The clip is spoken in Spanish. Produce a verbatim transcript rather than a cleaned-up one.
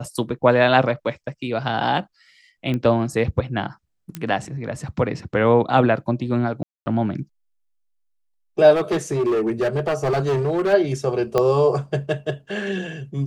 supe cuál era la respuesta que ibas a dar. Entonces, pues nada, gracias, gracias por eso. Espero hablar contigo en algún otro momento. Claro que sí, Lewin, ya me pasó la llenura y sobre todo